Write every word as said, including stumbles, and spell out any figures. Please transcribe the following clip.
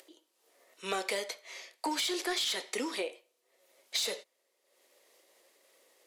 मगध कौशल का शत्रु है। शत्रु